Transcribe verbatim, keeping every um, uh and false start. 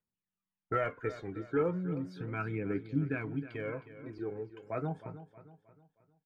Peu après son diplôme, il se marie avec Lyda Wicker, ils auront trois enfants.